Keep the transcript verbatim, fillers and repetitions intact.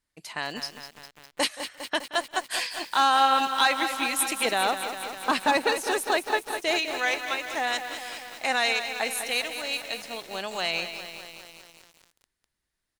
tent. um, I refused to get up. I was just like staying right in my tent, and I, I stayed awake until it went away.